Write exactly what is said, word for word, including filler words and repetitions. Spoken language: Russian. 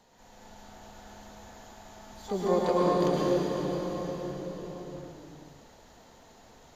Суббота.